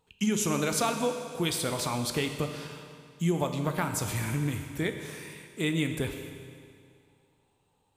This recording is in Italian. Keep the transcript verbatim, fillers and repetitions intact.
Io sono Andrea Salvo, questo era Soundscape, io vado in vacanza finalmente e niente,